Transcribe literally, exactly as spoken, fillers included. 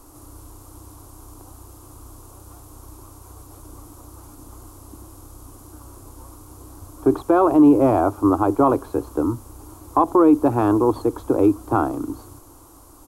To expel any air from the hydraulic system, operate the handle six to eight times.